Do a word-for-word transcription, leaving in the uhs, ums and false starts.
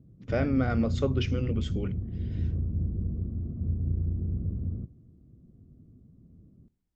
فاهم؟ ما ما تصدش منه بسهوله.